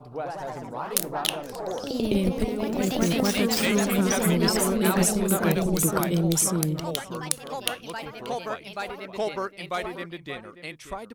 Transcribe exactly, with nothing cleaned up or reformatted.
West has him riding around on his horse. Colbert invited him to dinner and tried to